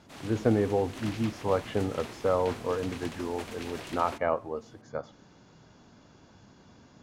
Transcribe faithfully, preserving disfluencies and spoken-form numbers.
This enables easy selection of cells or individuals in which knockout was successful.